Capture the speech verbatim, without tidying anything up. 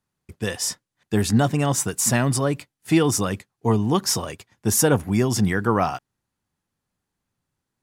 like this. There's nothing else that sounds like, feels like, or looks like the set of wheels in your garage.